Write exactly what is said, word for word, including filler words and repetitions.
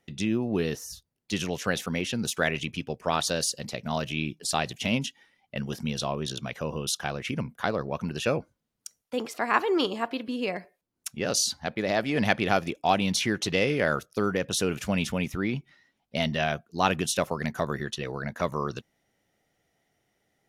to do with digital transformation, the strategy, people, process, and technology sides of change. And with me, as always, is my co-host, Kyler Cheatham. Kyler, welcome to the show. Thanks for having me. Happy to be here. Yes, happy to have you and happy to have the audience here today, our third episode of twenty twenty-three. And uh, a lot of good stuff we're going to cover here today. We're going to cover the